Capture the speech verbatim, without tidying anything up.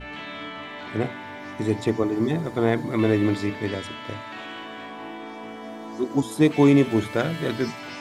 है ना? किसी अच्छे कॉलेज में अपना मैनेजमेंट सीखने जा सकता है। तो उससे कोई नहीं पूछता कि अगर